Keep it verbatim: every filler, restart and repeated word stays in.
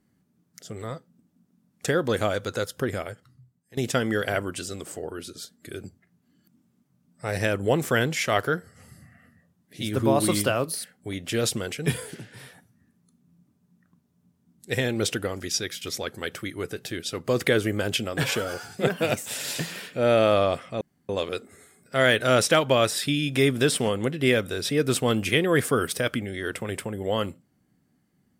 So not terribly high, but that's pretty high. Anytime your average is in the fours is good. I had one friend, shocker. He, He's the boss we, of stouts. We just mentioned. And Mister Gone V six just liked my tweet with it too. So both guys we mentioned on the show. Nice. uh, I love it. All right. Uh, Stout Boss, he gave this one. When did he have this? He had this one January first. Happy New Year, twenty twenty-one.